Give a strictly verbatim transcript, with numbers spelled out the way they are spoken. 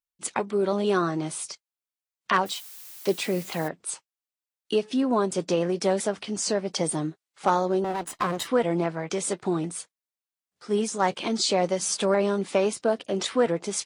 are brutally honest. Ouch! The truth hurts. If you want a daily dose of conservatism, following us on Twitter never disappoints. Please like and share this story on Facebook and Twitter to